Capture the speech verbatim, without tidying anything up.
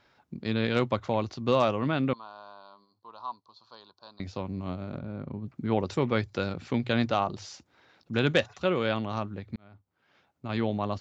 i det Europakvalet så började de ändå med både Hampus och Filip Henningsson och gjorde två byte. Funkade inte alls. Så blev det bättre då i andra halvlek med när Jormala